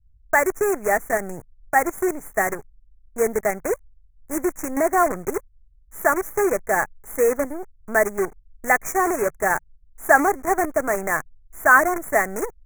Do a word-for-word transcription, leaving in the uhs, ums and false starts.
పరిచయ వ్యాసాన్ని పరిశీలిస్తారు. ఎందుకంటే ఇది చిన్నగా ఉండి సంస్థ యొక్క సేవలు మరియు లక్ష్యాల యొక్క సమర్థవంతమైన సారాంశాన్ని